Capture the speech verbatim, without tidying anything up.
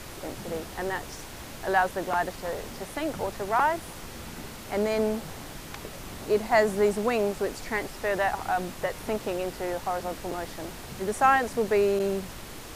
density, and that allows the glider to, to sink or to rise. And then it has these wings which transfer that, um, that sinking into horizontal motion. The science will be